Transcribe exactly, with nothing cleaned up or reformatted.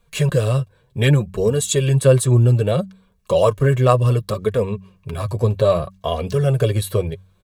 ముఖ్యంగా నేను బోనస్ చెల్లించాల్సి ఉన్నందున కార్పొరేట్ లాభాలు తగ్గటం నాకు కొంత ఆందోళన కలిగిస్తోంది.